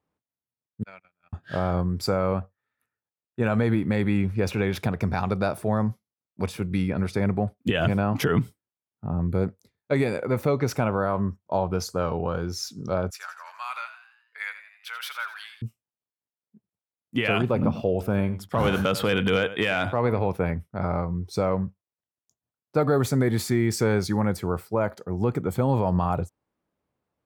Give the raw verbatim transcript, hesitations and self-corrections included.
No, no, no. Um, so, you know, maybe maybe yesterday just kind of compounded that for him, which would be understandable. Yeah, you know, true. Um, but again, the focus kind of around all of this though was uh, Thiago Almada and Joe. Should I read? Yeah, should I read like the whole thing. It's probably the best way to do it. Yeah, probably the whole thing. Um, so Doug Roberson, A J C, says you wanted to reflect or look at the film of Almada